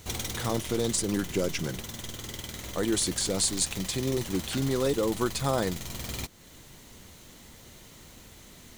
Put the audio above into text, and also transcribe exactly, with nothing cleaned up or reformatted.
confidence in your judgment? Are your successes continuing to accumulate over time?